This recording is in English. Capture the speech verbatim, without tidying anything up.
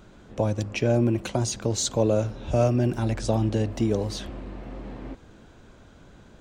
by the German classical scholar Hermann Alexander Diels.